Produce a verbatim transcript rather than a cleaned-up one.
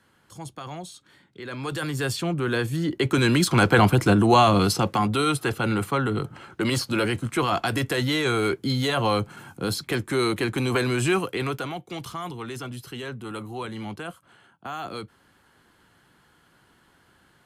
Transparence et la modernisation de la vie économique, ce qu'on appelle en fait la loi Sapin deux. Stéphane Le Foll, le, le ministre de l'Agriculture, a, a détaillé euh, hier euh, quelques, quelques nouvelles mesures, et notamment contraindre les industriels de l'agroalimentaire à... Euh,